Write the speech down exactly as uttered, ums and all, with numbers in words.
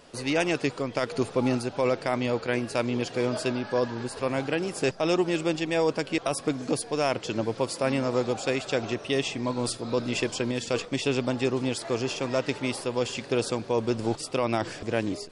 Zwijania tych kontaktów pomiędzy Polakami a Ukraińcami mieszkającymi po obu stronach granicy, ale również będzie miało taki aspekt gospodarczy, no bo powstanie nowego przejścia, gdzie piesi mogą swobodnie się przemieszczać, myślę, że będzie również z korzyścią dla tych miejscowości, które są po obydwu stronach granicy.